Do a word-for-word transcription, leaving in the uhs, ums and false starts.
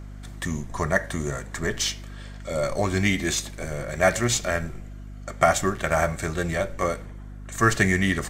to connect to uh, Twitch. Uh, all you need is uh, an address and a password that I haven't filled in yet, but the first thing you need of